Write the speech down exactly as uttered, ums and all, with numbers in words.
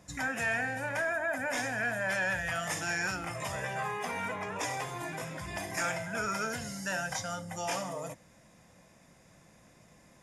Yandım gönlünde açan var.